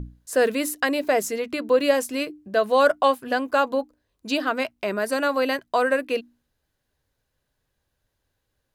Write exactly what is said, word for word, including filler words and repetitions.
service आनी facility बरी आसली the war of Lanka book जी हांवें एमाजॉना वयल्यान ऑर्डर केल्ली